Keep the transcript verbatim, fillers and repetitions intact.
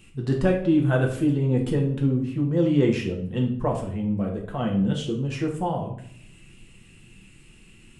The detective had a feeling akin to humiliation in profiting by the kindness of Mister Fogg.